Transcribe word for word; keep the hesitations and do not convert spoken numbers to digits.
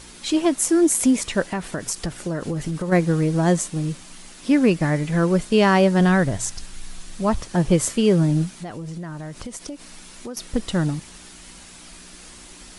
She had soon ceased her efforts to flirt with Gregory Leslie. He regarded her with the eye of an artist. What of his feeling that was not artistic was paternal.